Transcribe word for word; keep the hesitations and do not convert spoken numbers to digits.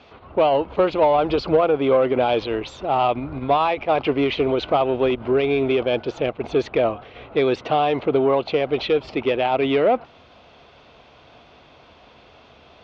Well, first of all, I'm just one of the organizers. Um, my contribution was probably bringing the event to San Francisco. It was time for the World Championships to get out of Europe.